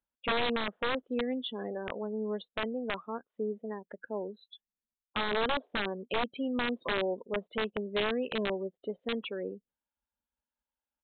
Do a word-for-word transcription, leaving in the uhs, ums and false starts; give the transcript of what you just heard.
During our fourth year in China, when we were spending the hot season at the coast, our little son, eighteen months old, was taken very ill with dysentery.